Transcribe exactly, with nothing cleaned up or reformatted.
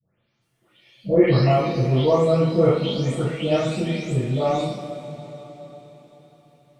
Abraham is a well-known person in Christianity, Islam,